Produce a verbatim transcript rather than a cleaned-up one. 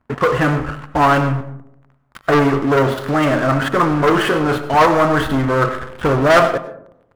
to put him on a little slant. And I'm just going to motion this R one receiver to the left